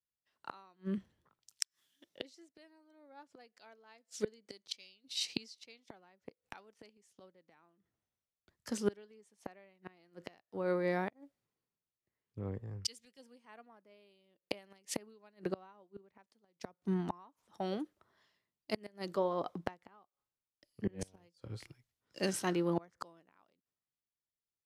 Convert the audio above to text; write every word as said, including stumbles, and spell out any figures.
Um, it's just been a little rough. Like our life really did change. He's changed our life. I would say he slowed it down. Cause literally it's a Saturday night and look at where we are. Oh yeah. Just because we had him all day and like say we wanted to go out, we would have to like drop him off home, and then like go back out. And yeah. It's like so it's like it's not even worth going out.